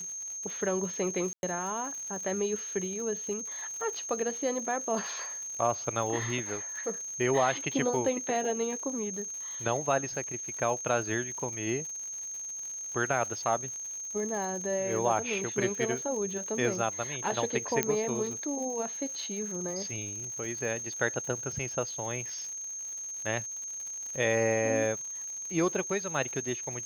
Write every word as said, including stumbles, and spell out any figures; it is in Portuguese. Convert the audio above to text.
o frango sem temperar, até meio frio, assim. Ah, tipo a Graciane Barbosa. Nossa, não, horrível. Eu acho que, que tipo... não tempera nem a comida. Não vale sacrificar o prazer de comer por nada, sabe? Por nada, é, eu acho, eu prefiro... Nem pela saúde, eu também. Exatamente, acho não que tem que ser gostoso. Acho que comer é muito afetivo, né? Sim, pois é, desperta tantas sensações, né? É... E outra coisa, Mari, que eu deixo como